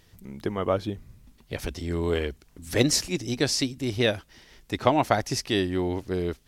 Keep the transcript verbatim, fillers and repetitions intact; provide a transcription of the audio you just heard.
Det må jeg bare sige. Ja, for det er jo øh, vanskeligt ikke at se det her. Det kommer faktisk øh, jo øh,